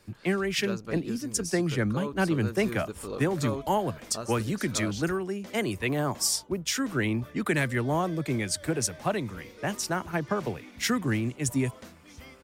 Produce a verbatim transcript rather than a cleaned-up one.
aeration, and even some things you might not even think of. They'll do all of it, while you could do literally anything else. With TruGreen, you could have your lawn looking as good as a putting green. That's not hyperbole. TruGreen is the